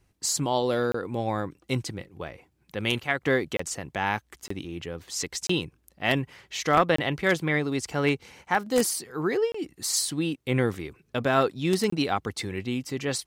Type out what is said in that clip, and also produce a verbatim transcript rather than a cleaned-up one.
smaller, more intimate way. The main character gets sent back to the age of sixteen. And Straub and N P R's Mary Louise Kelly have this really sweet interview about using the opportunity to just